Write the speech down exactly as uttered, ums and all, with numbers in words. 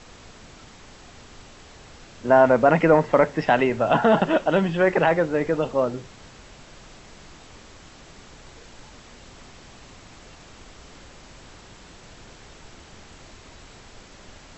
لا انا بقى انا كده ما اتفرجتش عليه بقى. انا مش فاكر حاجه زي كده خالص.